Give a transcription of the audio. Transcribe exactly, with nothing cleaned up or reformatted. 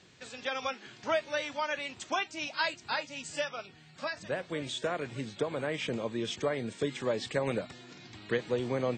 Ladies and gentlemen, Brett Lee won it in twenty-eight eighty-seven. Classic. That win started his domination of the Australian feature race calendar. Brett Lee went on